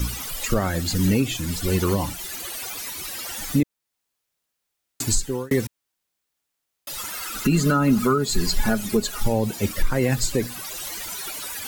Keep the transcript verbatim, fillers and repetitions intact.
tribes, and nations later on. The story of these nine verses have what's called a chiastic